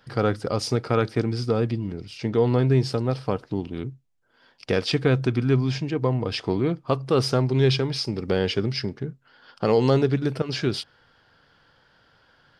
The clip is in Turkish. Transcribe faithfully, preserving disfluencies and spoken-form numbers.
Karakter, aslında karakterimizi dahi bilmiyoruz. Çünkü online'da insanlar farklı oluyor. Gerçek hayatta biriyle buluşunca bambaşka oluyor. Hatta sen bunu yaşamışsındır. Ben yaşadım çünkü. Hani online'da biriyle tanışıyorsun.